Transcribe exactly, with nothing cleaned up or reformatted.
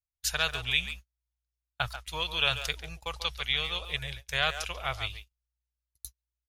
Sarah Dublin actuó durante un corto periodo en el Teatro Abbey.